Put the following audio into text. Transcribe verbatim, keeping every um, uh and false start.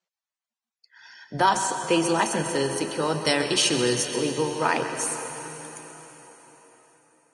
Thus, these licenses secured their issuers legal rights.